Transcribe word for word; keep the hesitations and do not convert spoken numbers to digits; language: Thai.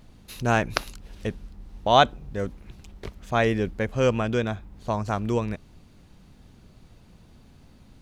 ได้ไอ้ป๊อตเดี๋ยวไฟเดี๋ยวไปเพิ่มมาด้วยนะสองสามดวงเนี่ย